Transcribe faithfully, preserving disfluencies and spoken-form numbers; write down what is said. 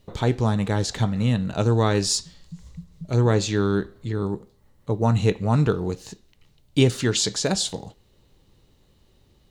pipeline of guys coming in. Otherwise, otherwise you're you're a one-hit wonder with if you're successful.